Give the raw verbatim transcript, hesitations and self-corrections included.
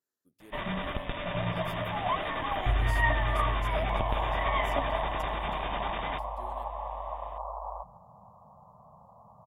who did it. Have some fun with it. This, this works out as well as it seems like it's going to. Keep doing it.